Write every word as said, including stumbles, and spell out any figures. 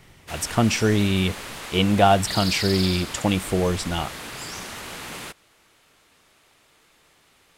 God's country, in God's country, twenty-four is not.